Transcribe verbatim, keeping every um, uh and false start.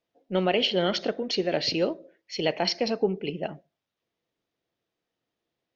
No mereix la nostra consideració si la tasca és acomplida.